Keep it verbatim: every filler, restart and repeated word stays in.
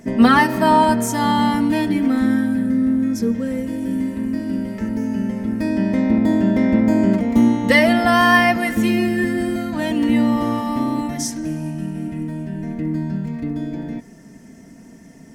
My thoughts are many miles away. They lie with you when you're asleep.